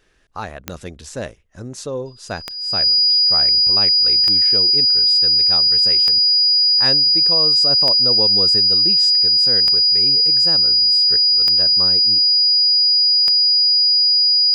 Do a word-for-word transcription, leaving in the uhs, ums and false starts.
I had nothing to say, and so sat silent, trying politely to show interest in the conversation, and because I thought no one was in the least concerned with me, examined Strickland at my ease.